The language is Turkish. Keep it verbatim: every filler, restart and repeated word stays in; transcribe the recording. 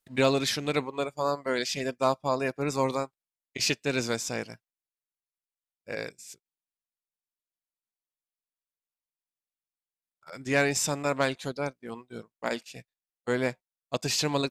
Biraları şunları bunları falan böyle şeyleri daha pahalı yaparız. Oradan eşitleriz vesaire. Evet. Diğer insanlar belki öder diye onu diyorum. Belki böyle atıştırmalık